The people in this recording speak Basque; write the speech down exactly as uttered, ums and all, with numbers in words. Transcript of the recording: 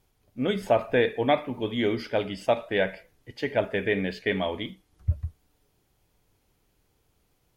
Noiz arte onartuko dio euskal gizarteak etxe-kalte den eskema hori?